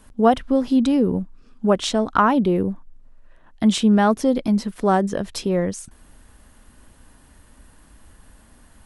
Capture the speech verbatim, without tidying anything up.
What will he do? What shall I do?" And she melted into floods of tears.